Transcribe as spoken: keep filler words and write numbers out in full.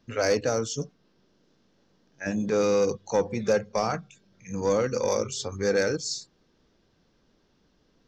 right also, and uh, copy that part in Word or somewhere else.